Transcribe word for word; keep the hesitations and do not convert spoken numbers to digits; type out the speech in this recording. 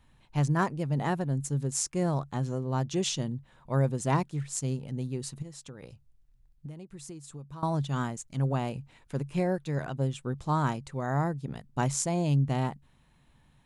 has not given evidence of his skill as a logician or of his accuracy in the use of history. Then he proceeds to apologize, in a way, for the character of his reply to our argument by saying that